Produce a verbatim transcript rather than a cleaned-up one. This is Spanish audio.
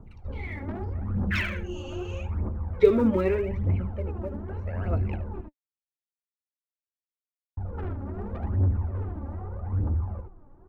Yo me muero y esta gente ni cuenta se da, vale.